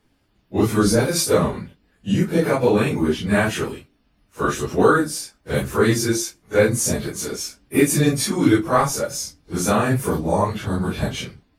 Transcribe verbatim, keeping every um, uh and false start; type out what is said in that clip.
With Rosetta Stone, you pick up a language naturally. First with words, then phrases, then sentences. It's an intuitive process designed for long-term retention.